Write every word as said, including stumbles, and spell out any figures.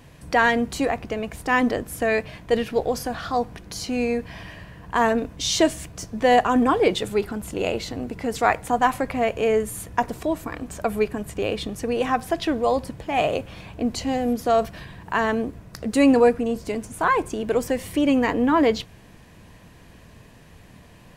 done to academic standards, so that it will also help to um, shift the, our knowledge of reconciliation, because right, South Africa is at the forefront of reconciliation, so we have such a role to play in terms of um, doing the work we need to do in society, but also feeding that knowledge.